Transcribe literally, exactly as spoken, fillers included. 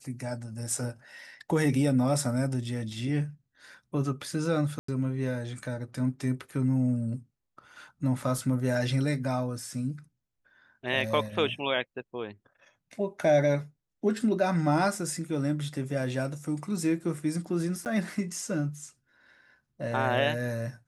ligado dessa correria nossa, né, do dia a dia. Pô, tô precisando fazer uma viagem, cara. Tem um tempo que eu não, não faço uma viagem legal assim. É, qual que foi o último lugar que você foi? Pô, cara, o último lugar massa assim que eu lembro de ter viajado foi o cruzeiro que eu fiz, inclusive no Saindo de Santos. Ah, é? É,